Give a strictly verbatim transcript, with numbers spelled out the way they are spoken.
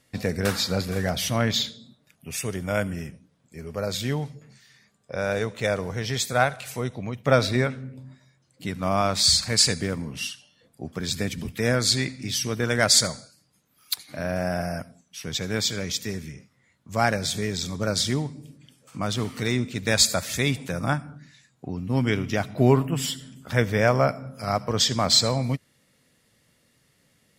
integrantes das delegações do Suriname e do Brasil, eu quero registrar que foi com muito prazer que nós recebemos o presidente Buthelezi e sua delegação. Sua Excelência já esteve várias vezes no Brasil, mas eu creio que desta feita, né, o número de acordos revela a aproximação muito